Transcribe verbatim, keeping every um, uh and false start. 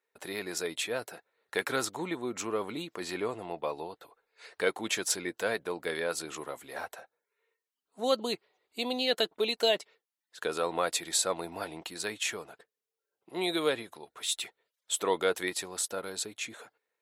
Смотрели зайчата, как разгуливают журавли по зеленому болоту, как учатся летать долговязые журавлята. «Вот бы и мне так полетать», — сказал матери самый маленький зайчонок. «Не говори глупости», — строго ответила старая зайчиха.